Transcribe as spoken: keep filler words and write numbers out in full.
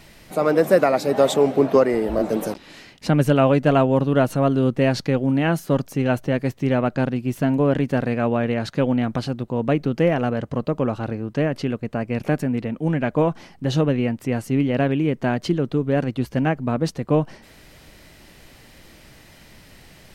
Mantentzen eta lasaitasun puntu hori mantentzen. Esan bezala hogeita lau ordura zabaldu dute askegunea, zortzi gazteak ez dira bakarrik izango, herritarre gaua ere askegunean pasatuko baitute, halaber protokoloa jarri dute, atxiloketak gertatzen diren unerako, desobedientzia zibila erabili eta atxilotu behar dituztenak babesteko